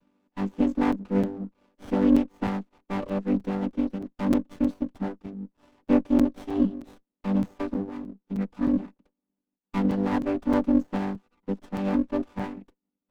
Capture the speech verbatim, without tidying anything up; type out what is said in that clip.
As his love grew, showing itself by every delicate and unobtrusive token, there came a change, and a subtle one, in her conduct, and the lover told himself, with triumphant heart,